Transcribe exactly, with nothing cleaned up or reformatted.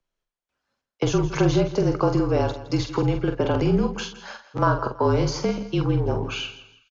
És un projecte de codi obert disponible per a Linux, Mac O S i Windows.